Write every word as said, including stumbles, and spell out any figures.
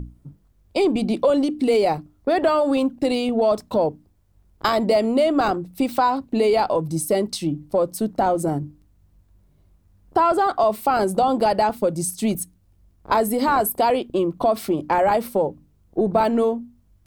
im be di only player wey don win three world cup and dem name am fifa player of di century for two thousand. thousands of fans don gada for di streets as di house carry im coffin arrive for urbano